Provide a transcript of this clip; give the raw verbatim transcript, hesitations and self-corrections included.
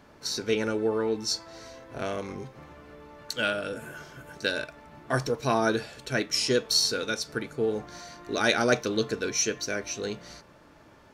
Savannah worlds, um, uh, the arthropod type ships, so that's pretty cool. I, I like the look of those ships, actually.